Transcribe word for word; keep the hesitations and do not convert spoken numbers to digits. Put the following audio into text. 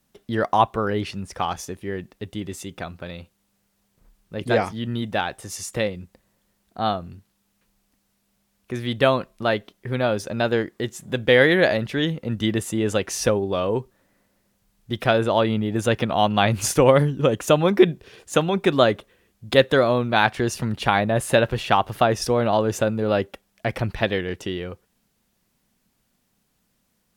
your operations costs if you're a D two C company. Like that's, yeah. you need that to sustain. Um, because if you don't, like, who knows, another, it's the barrier to entry in D two C is like so low because all you need is like an online store. Like someone could, someone could like get their own mattress from China, set up a Shopify store, and all of a sudden they're like a competitor to you.